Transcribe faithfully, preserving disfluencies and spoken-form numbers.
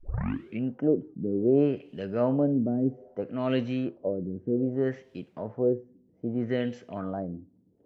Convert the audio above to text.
includes the way the government buys technology or the services it offers citizens online.